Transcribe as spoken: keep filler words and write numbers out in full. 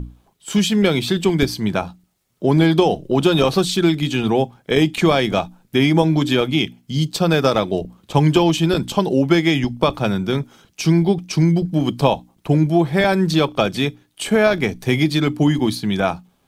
수십 명이 실종됐습니다. 오늘도 오전 여섯 시를 기준으로 에이큐아이가 네이멍구 지역이 이천에 달하고 정저우시는 천오백에 육박하는 등 중국 중북부부터 동부 해안 지역까지 최악의 대기질을 보이고 있습니다.